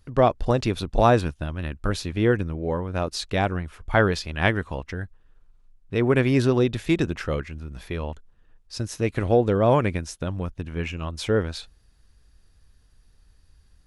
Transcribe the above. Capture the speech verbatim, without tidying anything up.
brought plenty of supplies with them and had persevered in the war without scattering for piracy and agriculture, they would have easily defeated the Trojans in the field, since they could hold their own against them with the division on service.